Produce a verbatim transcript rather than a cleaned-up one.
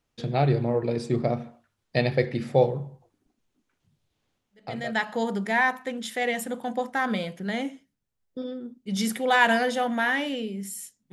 scenario, more or less, you have N F active four. Dependendo da cor do gato, tem diferença no comportamento, né? Hum. E diz que o laranja é o mais